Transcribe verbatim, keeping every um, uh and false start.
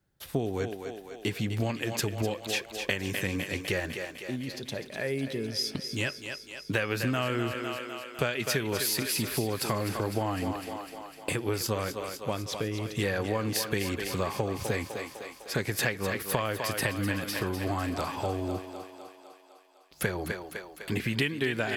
forward if you wanted to watch anything again. It used to take ages. Yep. There was no thirty-two or sixty-four times rewind. It was like one speed. Yeah, one speed for the whole thing. So it could take like five to ten minutes to rewind the whole film. And if you didn't do that